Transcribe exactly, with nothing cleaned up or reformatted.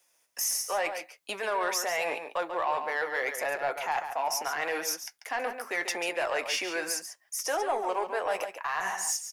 like, even though we're saying, like, we're all very, very excited about Cat False Nine, it was kind of clear to me that, like, she was still in a little bit, like, ass